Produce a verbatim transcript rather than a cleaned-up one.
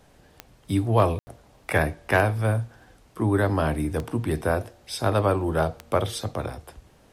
Igual que cada programari de propietat, s'ha de valorar per separat.